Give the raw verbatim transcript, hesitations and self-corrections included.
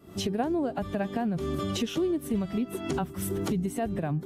Чегранулы от тараканов, чешуйницы и мокриц, авкст, пятьдесят грамм.